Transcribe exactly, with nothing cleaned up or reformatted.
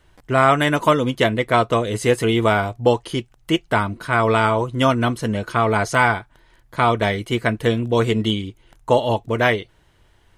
ลาวในนครหลวงวิจันทน์ได้กล่าวต่อเอเชียสรีว่าบ่คิดติดตามข่าวลาวย้อนนําเสนอข่าวลาซ่าข่าวใดที่คันถึงบ่เห็นดีก็ออกบ่ได้